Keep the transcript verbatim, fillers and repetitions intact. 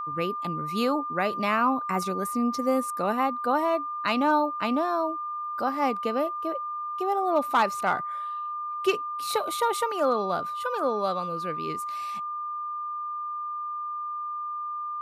rate and review right now as you're listening to this. Go ahead. Go ahead. I know. I know. Go ahead. Give it. Give it. Give it a little five star. Get, show, show, show me a little love. Show me a little love on those reviews.